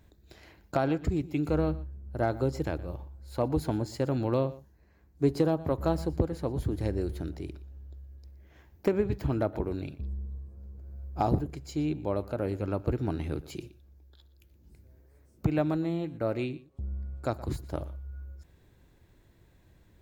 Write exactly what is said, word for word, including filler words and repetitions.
କାଲିଠୁ ଇତିଙ୍କର ରାଗ ଯେ ରାଗ। ସବୁ ସମସ୍ୟାର ମୂଳ ବିଚରା ପ୍ରକାଶ ଉପରେ ସବୁ ସୁଝାଇ ଦେଉଛନ୍ତି। ତେବେ ବି ଥଣ୍ଡା ପଡ଼ୁନି। ଆହୁରି କିଛି ବଳକା ରହିଗଲା ପରି ମନେ ହେଉଛି। ପିଲାମାନେ ଡରି କାକୁସ୍ଥ।